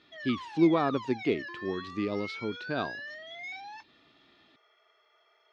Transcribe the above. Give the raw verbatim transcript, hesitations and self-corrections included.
He flew out of the gate towards the Ellis Hotel.